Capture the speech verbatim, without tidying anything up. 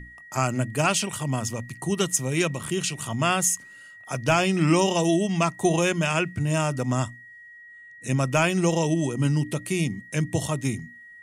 ההנהגה של חמאס והפיקוד הצבאי הבכיר של חמאס עדיין לא ראו מה קורה מעל פני האדמה. הם עדיין לא ראו, הם מנותקים, הם פוחדים.